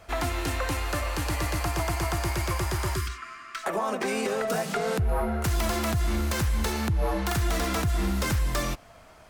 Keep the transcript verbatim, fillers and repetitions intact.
I wanna be a blackbird.